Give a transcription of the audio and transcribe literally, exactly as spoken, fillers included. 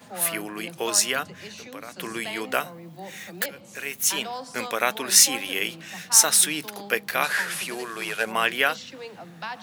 fiul Ozia, împăratul lui Iuda, că Rețin, împăratul Siriei, s-a suit cu Pecah, fiul lui Remalia,